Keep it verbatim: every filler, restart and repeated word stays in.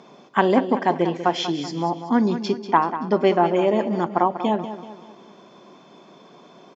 All'epoca del fascismo ogni città doveva avere una propria